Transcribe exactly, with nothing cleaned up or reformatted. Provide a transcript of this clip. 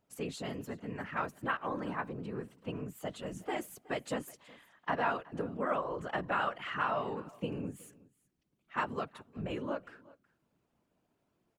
conversations within the house, not only having to do with things such as this, but just about the world, about how things have looked, may look,